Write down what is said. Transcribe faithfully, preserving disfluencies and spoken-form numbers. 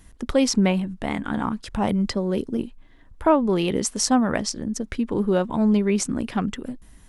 The place may have been unoccupied until lately. Probably it is the summer residence of people who have only recently come to it.